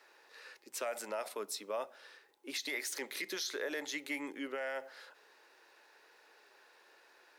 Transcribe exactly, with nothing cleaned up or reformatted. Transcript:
Die Zahlen sind nachvollziehbar. Ich stehe extrem kritisch L N G gegenüber.